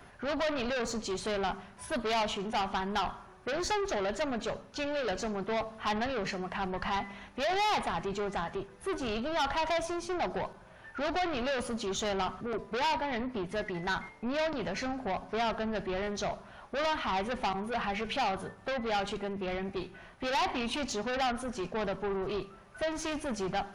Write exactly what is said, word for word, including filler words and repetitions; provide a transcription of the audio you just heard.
如果你六十几岁了，四不要寻找烦恼。人生走了这么久，经历了这么多，还能有什么看不开？别人爱咋地就咋地，自己一定要开开心心的过。如果你六十几岁了，不不要跟人比这比那，你有你的生活，不要跟着别人走。无论孩子、房子还是票子，都不要去跟别人比，比来比去只会让自己过得不如意。珍惜自己的，